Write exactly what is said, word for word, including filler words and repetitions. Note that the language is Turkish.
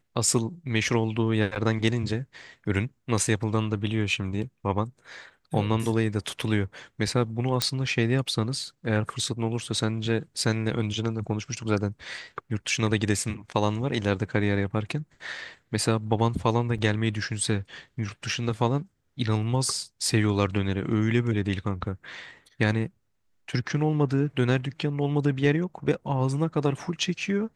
asıl meşhur olduğu yerden gelince ürün nasıl yapıldığını da biliyor şimdi baban. Ondan Evet. dolayı da tutuluyor. Mesela bunu aslında şeyde yapsanız eğer fırsatın olursa sence seninle önceden de konuşmuştuk zaten. Yurt dışına da gidesin falan var ileride kariyer yaparken. Mesela baban falan da gelmeyi düşünse yurt dışında falan inanılmaz seviyorlar döneri. Öyle böyle değil kanka. Yani Türk'ün olmadığı, döner dükkanının olmadığı bir yer yok ve ağzına kadar full çekiyor.